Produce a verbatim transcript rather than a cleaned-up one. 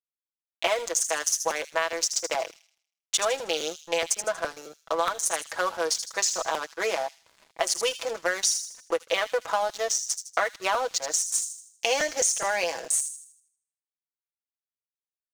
and discuss why it matters today. Join me, Nancy Mahoney, alongside co-host Crystal Alegria, as we converse with anthropologists, archaeologists, and historians.